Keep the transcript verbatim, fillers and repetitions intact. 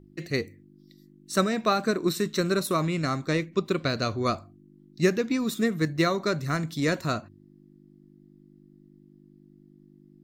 थे। समय पाकर उसे चंद्रस्वामी नाम का एक पुत्र पैदा हुआ। यद्यपि उसने विद्याओं का ध्यान किया था,